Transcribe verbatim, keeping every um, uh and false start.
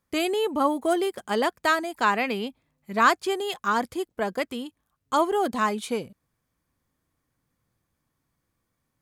તેની ભૌગોલિક અલગતાને કારણે, રાજ્યની આર્થિક પ્રગતિ અવરોધાય છે.